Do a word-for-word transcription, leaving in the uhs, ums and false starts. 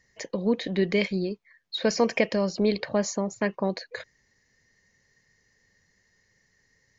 Route de Derrier, soixante-quatorze mille trois cent cinquante Crux